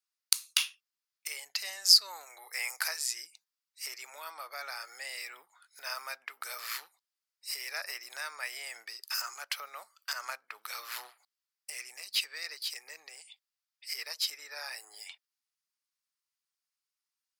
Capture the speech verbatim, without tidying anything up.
Ente enzungu enkazi erimu amabala ameeru n'amaddugavu era erina amayembe amatono amaddugavu. Erina ekibeere kinene era kiriraanye.